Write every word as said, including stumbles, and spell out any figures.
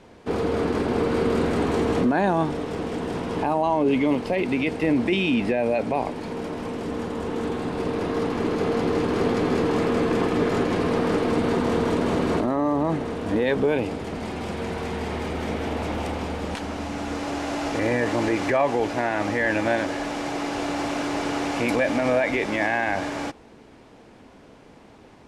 Now, how long is it going to take to get them beads out of that box? Uh-huh. Yeah, buddy. Yeah, it's going to be goggle time here in a minute. Can't let none of that get in your eye.